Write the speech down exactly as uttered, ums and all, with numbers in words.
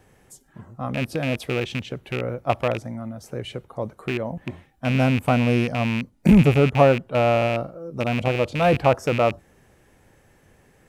Um, and, and its relationship to an uprising on a slave ship called the Creole. And then finally, um, the third part uh, that I'm going to talk about tonight talks about